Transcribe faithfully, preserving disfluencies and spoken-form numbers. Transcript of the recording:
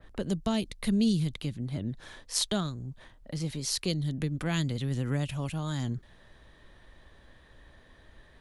but the bite Camille had given him stung as if his skin had been branded with a red-hot iron.